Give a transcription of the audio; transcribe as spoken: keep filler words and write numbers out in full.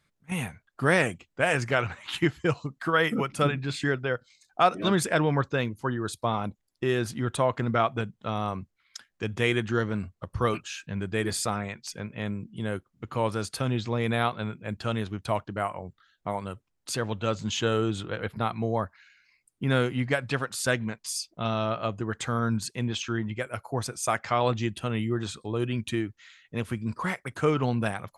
Man, Greg, that has got to make you feel great what Tunney just shared there. Uh, yeah. Let me just add one more thing before you respond, is you're talking about the um, the data-driven approach and the data science. And, and you know, because as Tony's laying out, and, and Tony, as we've talked about on, I don't know, several dozen shows, if not more, you know, you've got different segments uh, of the returns industry. And you got, of course, that psychology, Tony, you were just alluding to. And if we can crack the code on that, of